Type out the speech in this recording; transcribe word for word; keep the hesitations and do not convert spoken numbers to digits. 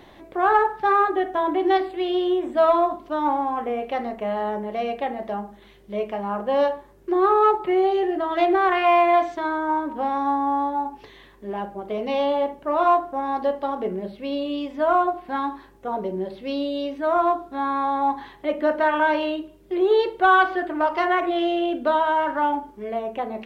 Profond de tomber me suis au fond, les cannes-cannes, les canetons, les canards de mon pull dans les marais s'en vont. La fontaine est profonde, tomber me suis au fond, tomber me suis au fond, et que par là il y passe trois cavaliers barons, les cannes